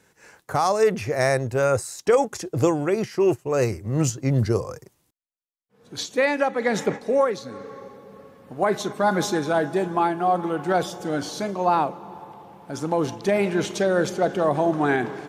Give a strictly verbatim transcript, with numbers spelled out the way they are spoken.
college and uh, stoked the racial flames. Enjoy. To stand up against the poison of white supremacy, as I did my inaugural address, to single out as the most dangerous terrorist threat to our homeland